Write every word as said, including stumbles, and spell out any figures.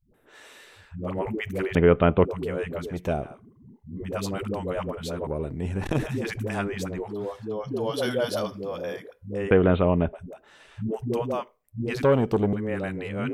Varmaan ollut pitkä lisäksi. Niin jotain Tokio eikä olisi mitään. Mitä sanoit, onko Japanissa elokuvalle niin? Ja sitten tehdään niistä niin kuin... Tuo, tuo se yleensä on tuo, eikä. Se yleensä on, että... Mutta tuota... Ja sitten toinen tuli mieleen, niin